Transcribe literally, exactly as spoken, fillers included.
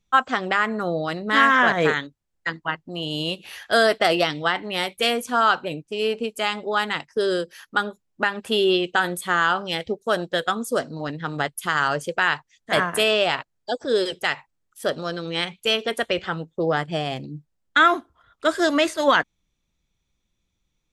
ชอบทางด้านโน้นใชมากกว่าทา่งทางวัดนี้เออแต่อย่างวัดเนี้ยเจ้ชอบอย่างที่ที่แจ้งอ้วนอ่ะคือบางบางทีตอนเช้าเงี้ยทุกคนจะต้องสวดมนต์ทำวัดเช้าใช่ป่ะแต่เจ้ค่ะอ่ะก็คือจากสวดมนต์ตรงเนี้ยเจ้ก็จะไปทำครัวแทน เอ้าก็คือไม่สวด